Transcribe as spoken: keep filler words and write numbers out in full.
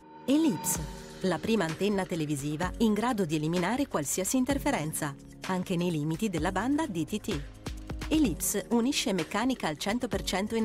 Ellipse, la prima antenna televisiva in grado di eliminare qualsiasi interferenza, anche nei limiti della banda D T T. Ellipse unisce meccanica al cento per cento in